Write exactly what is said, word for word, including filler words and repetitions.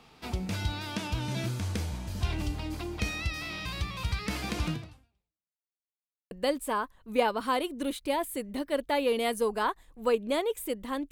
बद्दलचा व्यावहारिकदृष्ट्या सिद्ध करता येण्याजोगा वैज्ञानिक सिद्धांत